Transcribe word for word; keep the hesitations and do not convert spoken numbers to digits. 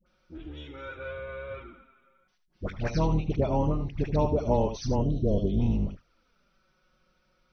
کسانی که به آنان کتاب آسمانی داده ایم